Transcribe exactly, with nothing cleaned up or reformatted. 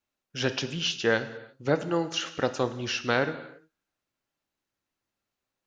"Rzeczywiście, wewnątrz w pracowni Szmer."